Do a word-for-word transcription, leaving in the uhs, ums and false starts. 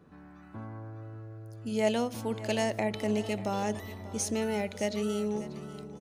yellow food colour add करने के बाद इसमें मैं ऐड कर रही हूँ